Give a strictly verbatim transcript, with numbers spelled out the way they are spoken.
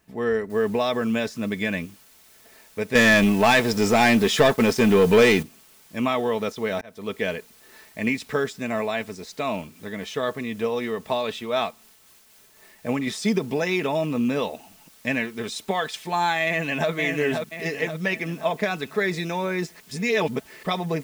we're, we're a blobbering mess in the beginning. But then life is designed to sharpen us into a blade. In my world, that's the way I have to look at it. And each person in our life is a stone. They're going to sharpen you, dull you, or polish you out. And when you see the blade on the mill, and there, there's sparks flying, and I mean, there's it, it making all kinds of crazy noise. Neil, but probably